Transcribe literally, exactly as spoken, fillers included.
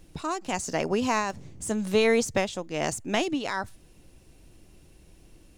podcast today. We have some very special guests, maybe our